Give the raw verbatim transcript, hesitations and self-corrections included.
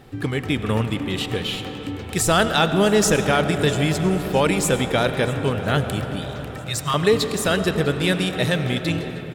Committee ਬਣਾਉਣ ਦੀ ਪੇਸ਼ਕਸ਼। ਕਿਸਾਨ ਆਗੂਆਂ ਨੇ ਸਰਕਾਰ ਦੀ ਤਜਵੀਜ਼ ਨੂੰ ਫੌਰੀ ਸਵੀਕਾਰ ਕਰਨ ਤੋਂ ਨਾ ਕੀਤੀ। ਇਸ ਮਾਮਲੇ 'ਚ ਕਿਸਾਨ ਜਥੇਬੰਦੀਆਂ ਦੀ ਅਹਿਮ ਮੀਟਿੰਗ